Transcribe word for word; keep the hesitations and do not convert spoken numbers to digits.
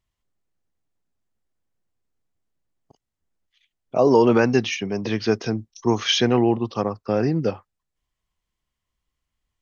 Allah onu ben de düşünüyorum. Ben direkt zaten profesyonel ordu taraftarıyım da.